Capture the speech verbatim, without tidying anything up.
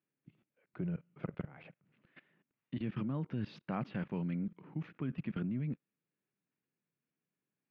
kunnen verdragen. Je vermeldt de staatshervorming. Hoeft politieke vernieuwing